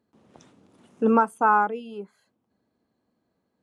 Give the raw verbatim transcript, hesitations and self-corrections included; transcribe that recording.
المصاريف